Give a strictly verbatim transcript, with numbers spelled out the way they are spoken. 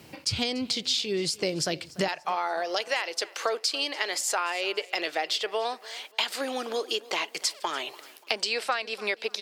tend to choose things like that are like that. It's a protein and a side and a vegetable. Everyone will eat that. It's fine. And do you find even your picky